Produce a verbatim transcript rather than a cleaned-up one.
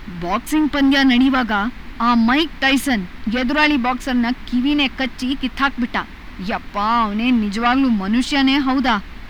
Boxing ಪಂದ್ಯ ನಡೆಯುವಾಗ ಆ ಮೈಕ್ ಟೈಸನ್ ಎದುರಾಳಿ ಬಾಕ್ಸರ್ನ ಕಿವಿನೇ ಕಚ್ಚಿ ಕಿತ್ತಾಕ್ಬಿಟ್ಟ. ಯಪ್ಪಾ, ಅವನೇ ನಿಜವಾಗ್ಲೂ ಮನುಷ್ಯನೇ ಹೌದಾ?